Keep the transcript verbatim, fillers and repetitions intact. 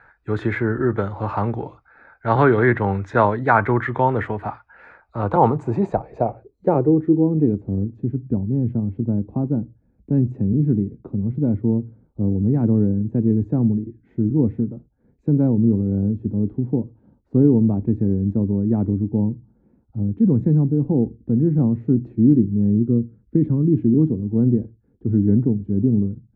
尤其是日本和韩国。然后有一种叫亚洲之光的说法，呃，但我们仔细想一下，亚洲之光这个词儿其实表面上是在夸赞，但潜意识里可能是在说，呃，我们亚洲人在这个项目里是弱势的，现在我们有的人取得了突破，所以我们把这些人叫做亚洲之光。呃，这种现象背后本质上是体育里面一个非常历史悠久的观点，就是人种决定论。